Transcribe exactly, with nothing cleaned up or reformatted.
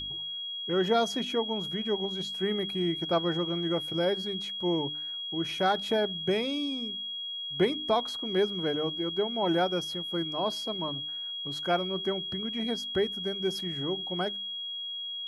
Eu já assisti alguns vídeos, alguns streamers que, que tava jogando League of Legends e, tipo, o chat é bem, bem tóxico mesmo, velho. Eu, eu dei uma olhada assim, eu falei, nossa, mano, os caras não têm um pingo de respeito dentro desse jogo. Como é que